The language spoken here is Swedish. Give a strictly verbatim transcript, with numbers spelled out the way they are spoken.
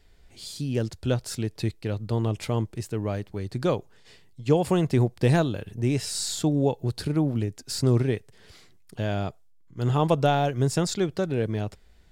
helt plötsligt tycker att Donald Trump is the right way to go. Jag får inte ihop det heller. Det är så otroligt snurrigt. Eh, men han var där, men sen slutade det med att